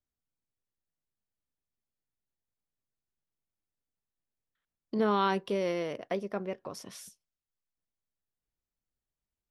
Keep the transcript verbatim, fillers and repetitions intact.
No, hay que, hay que cambiar cosas.